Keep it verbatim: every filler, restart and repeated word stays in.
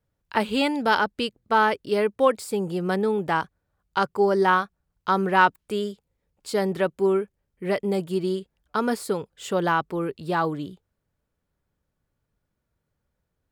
ꯑꯍꯦꯟꯕ ꯑꯄꯤꯛꯄ ꯑꯦꯔꯄꯣꯔꯠꯁꯤꯡꯒꯤ ꯃꯅꯨꯡꯗ ꯑꯀꯣꯂꯥ, ꯑꯝꯔꯥꯚꯇꯤ, ꯆꯟꯗ꯭ꯔꯄꯨꯔ, ꯔꯠꯅꯒꯤꯔꯤ ꯑꯃꯁꯨꯡ ꯁꯣꯂꯥꯄꯨꯔ ꯌꯥꯎꯔꯤ꯫